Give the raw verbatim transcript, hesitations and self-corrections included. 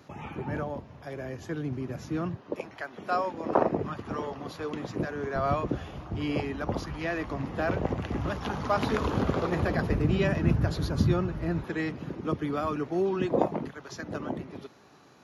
Primero, agradecer la invitación, encantado con nuestro Museo Universitario de Grabado y la posibilidad de contar nuestro espacio con esta cafetería, en esta asociación entre lo privado y lo público que representa nuestra institución.